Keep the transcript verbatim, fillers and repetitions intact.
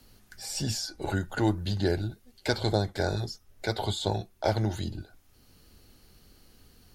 six rue Claude Bigel, quatre-vingt-quinze, quatre cents Arnouville